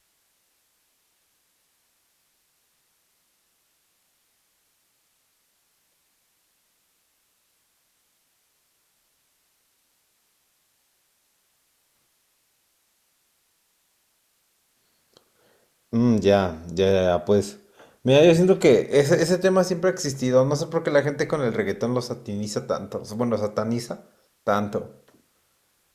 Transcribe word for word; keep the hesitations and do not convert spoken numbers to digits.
Mm, ya, ya, ya, pues. Mira, yo siento que ese, ese tema siempre ha existido. No sé por qué la gente con el reggaetón lo sataniza tanto. Bueno, sataniza tanto.